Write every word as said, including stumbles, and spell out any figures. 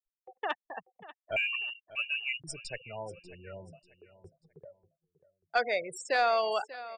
Use a technology. Okay, so